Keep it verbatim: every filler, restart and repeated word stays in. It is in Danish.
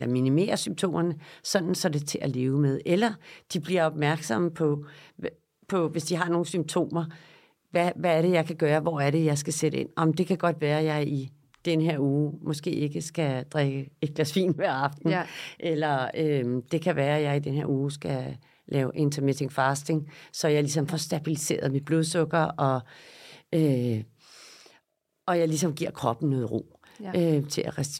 der minimerer symptomerne, sådan så det er til at leve med. Eller de bliver opmærksomme på, på hvis de har nogle symptomer, hvad, hvad er det, jeg kan gøre, hvor er det, jeg skal sætte ind. Om det kan godt være, at jeg i den her uge måske ikke skal drikke et glas vin hver aften, ja. Eller øh, det kan være, at jeg i den her uge skal lave intermittent fasting, så jeg ligesom får stabiliseret mit blodsukker, og, øh, og jeg ligesom giver kroppen noget ro ja. øh, til at